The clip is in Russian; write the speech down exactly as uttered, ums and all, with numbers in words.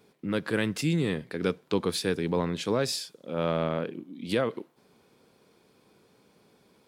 на карантине, когда только вся эта ебала началась, я